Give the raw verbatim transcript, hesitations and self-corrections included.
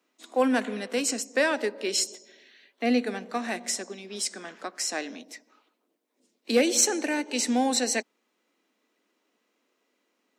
kolmekümne teisest peatükist nelikümmend kaheksa kuni viiskümmend kaks salmid. Ja issand rääkis Moosese